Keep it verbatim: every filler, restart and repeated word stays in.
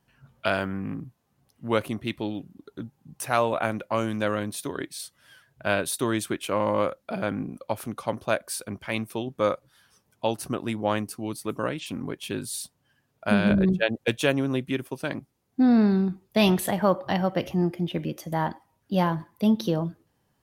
um, working people tell and own their own stories, uh, stories which are um, often complex and painful, but ultimately wind towards liberation, which is uh, mm-hmm. a, gen- a genuinely beautiful thing. Hmm. Thanks. I hope I hope it can contribute to that. Yeah. Thank you.